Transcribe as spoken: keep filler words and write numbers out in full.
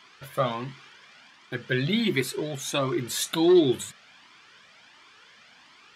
phone. I believe it's also installed